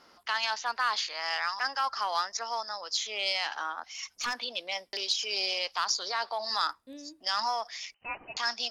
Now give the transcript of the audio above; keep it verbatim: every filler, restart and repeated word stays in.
刚要上大学，然后刚高考完之后呢，我去呃餐厅里面去打暑假工嘛，嗯，然后餐厅